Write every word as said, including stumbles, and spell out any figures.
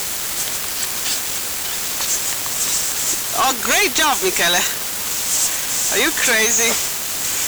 Oh, great job, Michele. Are you crazy?